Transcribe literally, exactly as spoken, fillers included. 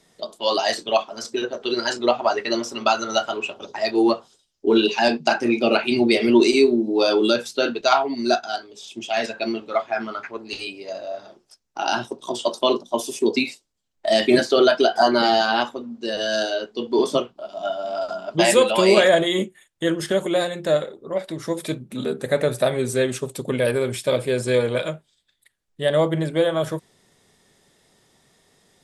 اطفال عايز جراحه، ناس كده كانت تقول لي انا عايز جراحه بعد كده مثلا بعد ما دخلوا شافوا الحياه جوه والحياه بتاعت الجراحين وبيعملوا ايه واللايف ستايل بتاعهم، لا انا مش مش عايز اكمل جراحه، اما انا هاخد لي آه، هاخد تخصص اطفال، تخصص لطيف. آه، في ناس تقول لك لا انا هاخد آه، طب اسر، آه، فاهم اللي بالظبط. هو هو ايه. يعني ايه، هي المشكله كلها ان انت رحت وشفت الدكاتره بتتعامل ازاي، وشفت كل عياده بيشتغل فيها ازاي ولا لا. يعني هو بالنسبه لي انا شفت